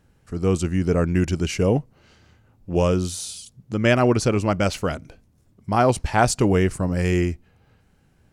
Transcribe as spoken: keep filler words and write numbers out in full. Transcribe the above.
for those of you that are new to the show, was the man I would have said was my best friend. Miles passed away from a